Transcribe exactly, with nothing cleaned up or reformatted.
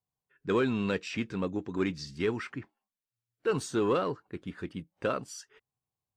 Довольно начитан, могу поговорить с девушкой. Танцевал, какие хотите танцы.